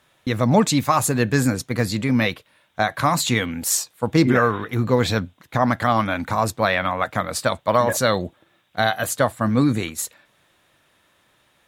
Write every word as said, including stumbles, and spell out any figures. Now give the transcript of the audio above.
You have a multifaceted business because you do make uh, costumes for people yeah. who, who go to Comic-Con and cosplay and all that kind of stuff, but also yeah. uh, stuff for movies.